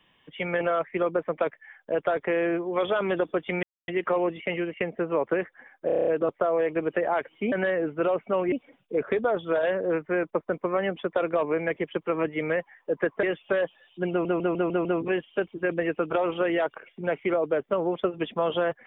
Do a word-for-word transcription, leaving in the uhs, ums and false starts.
Płacimy na chwilę obecną, tak, tak uważamy, dopłacimy około dziesięć tysięcy złotych do całej jak gdyby tej akcji. Ceny wzrosną i chyba że w postępowaniu przetargowym, jakie przeprowadzimy, te ceny jeszcze będą, będą, będą, będą wyższe, będzie to droższe jak na chwilę obecną. Wówczas być może